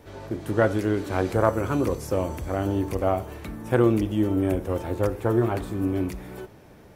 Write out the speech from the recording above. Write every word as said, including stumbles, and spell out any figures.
두 가지를 잘 결합을 함으로써 사람이 보다 새로운 미디어에 더 잘 적용할 수 있는